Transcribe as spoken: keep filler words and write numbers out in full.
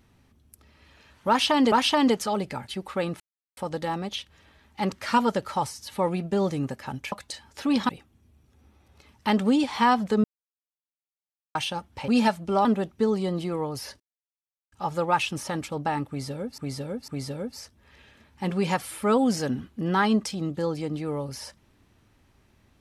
Russia and, Russia and its oligarchs Ukraine for the damage and cover the costs for rebuilding the country. three hundred. And we have the Russia pay. We have one hundred billion euros of the Russian central bank reserves, reserves, reserves, and we have frozen nineteen billion euros